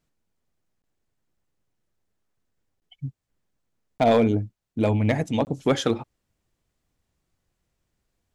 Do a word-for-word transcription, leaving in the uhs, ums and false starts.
هقول لك، لو من ناحيه المواقف الوحشه اللي